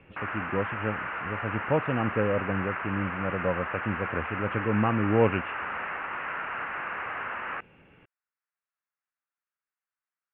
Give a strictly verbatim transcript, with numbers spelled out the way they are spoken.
takich głosów, że w zasadzie po co nam te organizacje międzynarodowe w takim zakresie, dlaczego mamy łożyć